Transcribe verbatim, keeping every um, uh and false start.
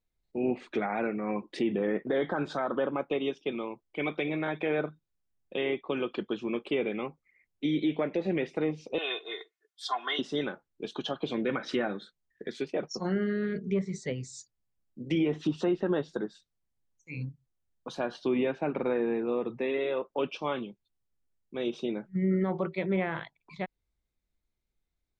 Uf, claro, no, sí, debe, debe cansar ver materias que no, que no tengan nada que ver eh, con lo que pues uno quiere, ¿no? ¿Y, y cuántos semestres eh, eh, son medicina? He escuchado que son demasiados. ¿Eso es cierto? Son dieciséis. Dieciséis semestres. Sí. O sea, estudias alrededor de ocho años medicina. No, porque mira,